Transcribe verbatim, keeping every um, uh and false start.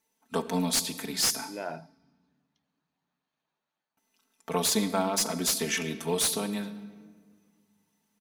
do plnosti Krista. Prosím vás, aby ste žili dôstojne